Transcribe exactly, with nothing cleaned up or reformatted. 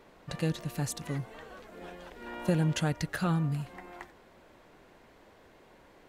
to go to the festival. Willem tried to calm me.